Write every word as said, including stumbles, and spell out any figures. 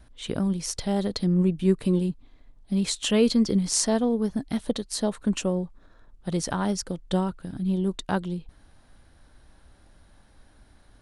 She only stared at him rebukingly, and he straightened in his saddle with an effort at self-control, but his eyes got darker and he looked ugly.